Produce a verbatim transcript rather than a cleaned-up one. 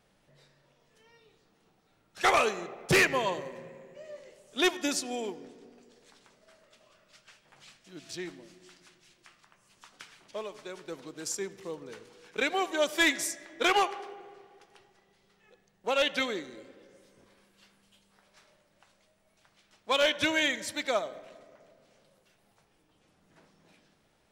Come on, demon. Leave this womb. You demon. All of them, they've got the same problem. Remove your things. Remove. What are you doing? What are you doing? Speak up.